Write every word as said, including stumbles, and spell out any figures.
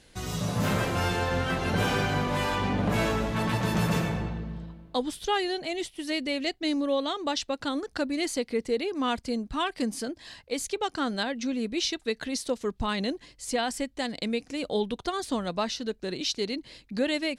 Avustralya'nın en üst düzey devlet memuru olan Başbakanlık Kabine Sekreteri Martin Parkinson, eski bakanlar Julie Bishop ve Christopher Pyne'ın siyasetten emekli olduktan sonra başladıkları işlerin göreve